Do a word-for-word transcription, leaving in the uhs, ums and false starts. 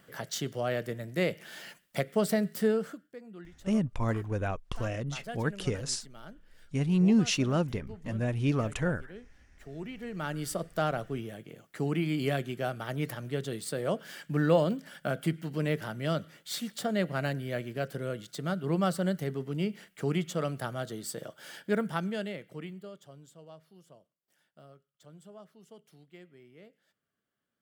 같이 보아야 되는데 백 퍼센트 흑백 논리처럼 They had parted without pledge or kiss, yet he knew she loved him and that he loved her. 교리를 많이 썼다라고 이야기해요. 교리 이야기가 많이 담겨져 있어요. 물론 뒷부분에 가면 실천에 관한 이야기가 들어있지만 로마서는 대부분이 교리처럼 담아져 있어요. 그럼 반면에 고린도 전서와 후서, 어, 전서와 후서 두 개 외에